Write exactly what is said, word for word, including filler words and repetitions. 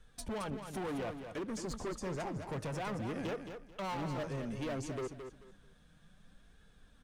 one for you. Maybe this is Cortez Allen. Cortez Allen, yeah. Yep. Um, and he has to do